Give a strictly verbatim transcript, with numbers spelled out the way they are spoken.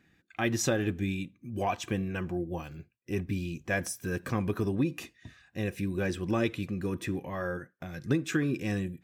I decided to be Watchmen number one. It'd be, that's the comic book of the week. And if you guys would like, you can go to our uh, link tree and